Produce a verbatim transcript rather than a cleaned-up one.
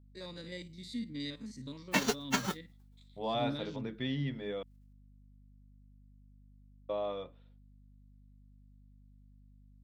en Amérique du Sud, mais après c'est dangereux là-bas en marché. Ouais, ça dépend des pays, mais euh... bah,